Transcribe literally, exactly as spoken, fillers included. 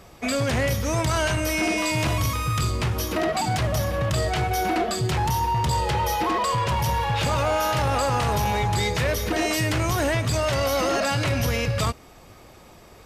है गुमानी